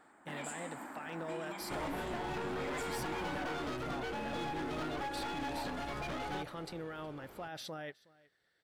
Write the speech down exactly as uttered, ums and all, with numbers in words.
And if I had to find all that stuff, like you see, that would be a problem. That would be one more excuse for me hunting around with my flashlight.